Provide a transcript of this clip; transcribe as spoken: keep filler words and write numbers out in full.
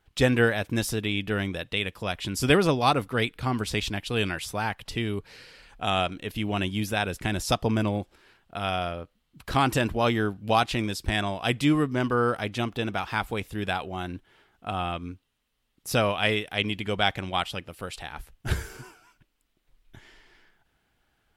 gender, ethnicity during that data collection. So there was a lot of great conversation actually in our Slack too. Um, if you want to use that as kind of supplemental uh, content while you're watching this panel. I do remember I jumped in about halfway through that one. Um, so I, I need to go back and watch like the first half.